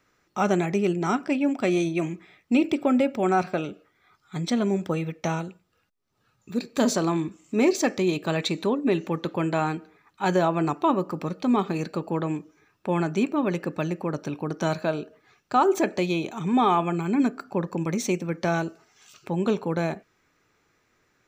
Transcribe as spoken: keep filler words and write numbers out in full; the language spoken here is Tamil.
அதன் அடியில் நாக்கையும் கையையும் நீட்டிக்கொண்டே போனார்கள். அஞ்சலமும் போய்விட்டாள். விருத்தாசலம் மேற்சட்டையை கலற்றி தோள் மேல் போட்டுக்கொண்டான். அது அவன் அப்பாவுக்கு பொருத்தமாக இருக்கக்கூடும். போன தீபாவளிக்கு பள்ளிக்கூடத்தில் கொடுத்தார்கள். கால் சட்டையை அம்மா அவன் அண்ணனுக்கு கொடுக்கும்படி செய்துவிட்டாள். பொங்கல் கூட